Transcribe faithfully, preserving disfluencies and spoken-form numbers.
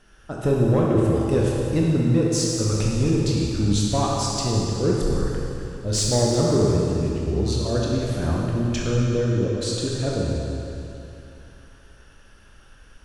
Then wonderful if, in the midst of a community whose thoughts tend earthward, a small number of individuals are to be found who turn their looks to heaven.